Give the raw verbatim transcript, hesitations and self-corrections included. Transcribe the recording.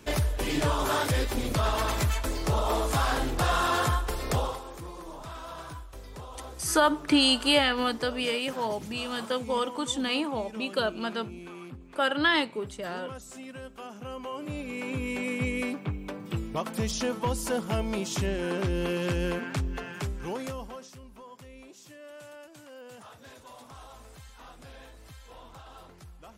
सब ठीक ही है, मतलब यही हॉबी, मतलब और कुछ नहीं, हॉबी कर मतलब करना है कुछ यार।